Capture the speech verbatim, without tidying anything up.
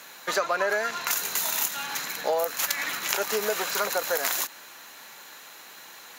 हमेशा बने रहें और पृथ्वी में विचरण करते रहें।